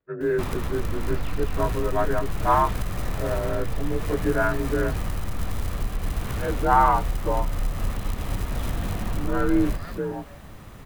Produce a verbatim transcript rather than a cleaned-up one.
diciamo della realtà, eh, comunque ti rende esatto, bravissimo.